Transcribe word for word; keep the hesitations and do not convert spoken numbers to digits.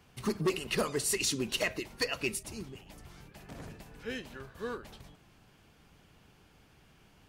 Quit making conversation with Captain Falcon's teammate. Hey, you're hurt.